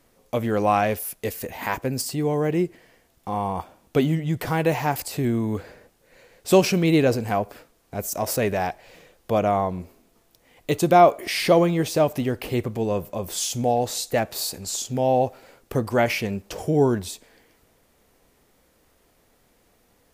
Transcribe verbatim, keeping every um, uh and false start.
of your life if it happens to you already. Uh, but you, you kind of have to, social media doesn't help. That's, I'll say that. But um, it's about showing yourself that you're capable of, of small steps and small progression towards